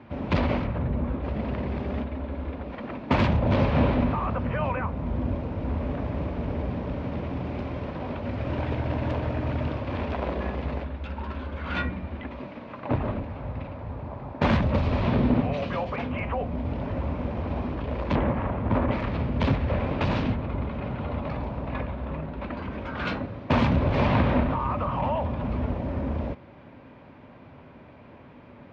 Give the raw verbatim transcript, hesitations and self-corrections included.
打得漂亮！目标被击中。 打得好！